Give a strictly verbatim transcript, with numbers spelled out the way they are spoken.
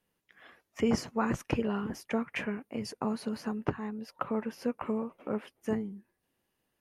This vascular structure is also sometimes called circle of Zen.